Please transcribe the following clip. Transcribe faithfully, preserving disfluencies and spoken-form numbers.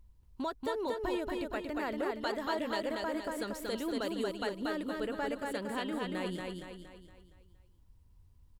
మొత్తం ముప్పై ఒకటి పట్టణాల్లో పదహారు నగరపాలక సంస్థలు మరియు పద్నాలుగు పురపాలక సంఘాలు ఉన్నాయి.